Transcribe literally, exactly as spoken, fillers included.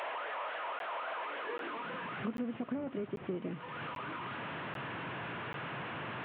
Грузовичок клёво, третья серия.